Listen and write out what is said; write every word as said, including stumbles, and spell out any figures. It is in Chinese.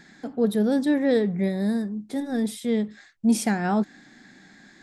我觉得就是人真的是你想要。